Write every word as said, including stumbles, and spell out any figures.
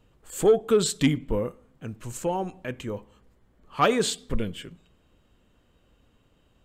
focus deeper, and perform at your highest potential.